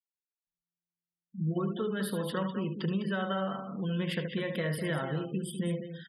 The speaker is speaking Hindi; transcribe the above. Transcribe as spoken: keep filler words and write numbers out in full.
बोल तो मैं सोच रहा हूँ कि इतनी ज्यादा उनमें शक्तियां कैसे आ गई कि उसने